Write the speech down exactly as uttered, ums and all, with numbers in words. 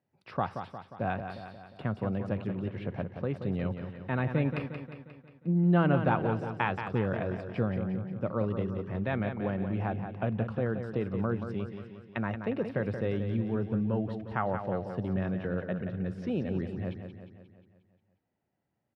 trust that council and executive leadership had placed in you. And I think none of that was as clear as during the early days of the pandemic when we had a declared state of emergency. And I think it's fair to say you were the most powerful city manager Edmonton has seen in recent history.